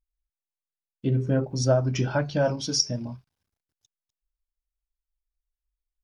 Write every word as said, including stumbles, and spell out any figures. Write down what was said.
Ele foi acusado de hackear um sistema.